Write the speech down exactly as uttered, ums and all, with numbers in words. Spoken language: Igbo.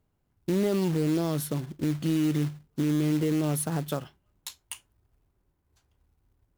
Nne m bụ nọọsụ nke iri n'ime ndị nọọsụ achọrọ.